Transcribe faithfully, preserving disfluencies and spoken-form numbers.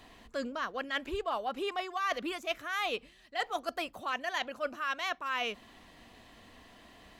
ตึงป่ะวันนั้นพี่บอกว่าพี่ไม่ว่าแต่พี่จะเช็คให้และปกติขวัญนั่นแหละเป็นคนพาแม่ไป